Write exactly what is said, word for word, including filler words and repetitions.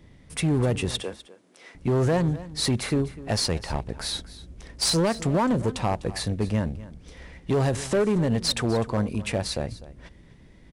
After you register, you'll then see two essay topics. Select one of the topics and begin. You'll have thirty minutes to work on each essay.